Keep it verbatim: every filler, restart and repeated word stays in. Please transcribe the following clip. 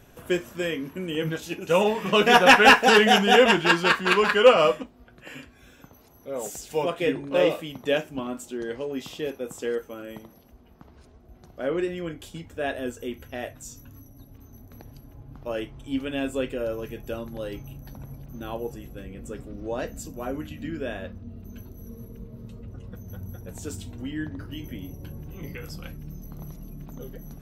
fifth thing in the images. Don't look at the fifth thing in the images if you look it up. Oh, fuck fucking knifey uh. death monster. Holy shit, that's terrifying. Why would anyone keep that as a pet? Like, even as like a like a dumb like novelty thing. It's like, what? Why would you do that? That's just weird and creepy. You can go this way. Okay.